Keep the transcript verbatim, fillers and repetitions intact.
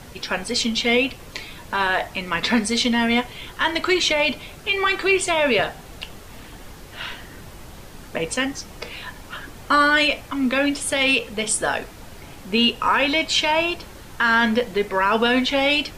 the transition shade uh, in my transition area and the crease shade in my crease area. Made sense? I am going to say this though, the eyelid shade and the brow bone shade